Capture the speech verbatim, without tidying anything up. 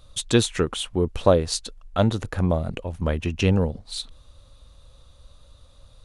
districts were placed under the command of major generals.